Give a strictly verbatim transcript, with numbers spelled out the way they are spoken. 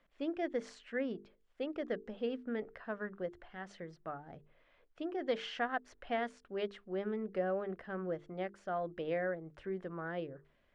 Think of the street. Think of the pavement covered with passers-by. Think of the shops past which women go and come with necks all bare and through the mire.